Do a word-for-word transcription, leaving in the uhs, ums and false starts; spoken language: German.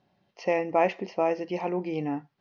zählen beispielsweise die Halogene.